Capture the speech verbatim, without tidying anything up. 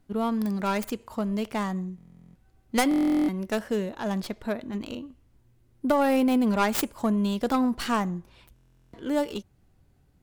รวมหนึ่งร้อยสิบคนด้วยกันและนั่นก็คืออลัน เชพเพิร์ดนั่นเองโดยในหนึ่งร้อยสิบคนนี้ก็ต้องผ่านเลือกอีก